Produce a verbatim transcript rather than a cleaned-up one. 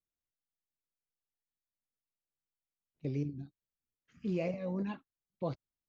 Qué lindo. ¿Y hay alguna